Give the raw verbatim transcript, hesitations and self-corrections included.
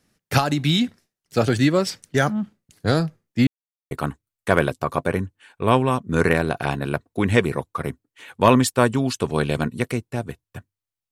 Cardi B, sagt euch die was? Ja. Ja, die. Ekan, kävellä takaperin, laulaa möreällä äänellä kuin hevirokkari, valmistaa juustovoileivän ja keittää vettä.